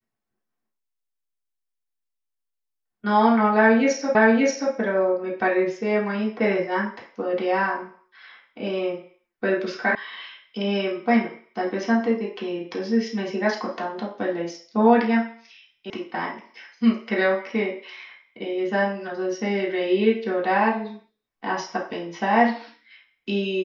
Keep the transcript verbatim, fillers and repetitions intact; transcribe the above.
No, no la he visto, la he visto, pero me parece muy interesante. Podría, eh, pues, buscar. Eh, bueno, tal vez antes de que entonces me sigas contando, pues, la historia de Titanic. Creo que esa nos hace reír, llorar, hasta pensar.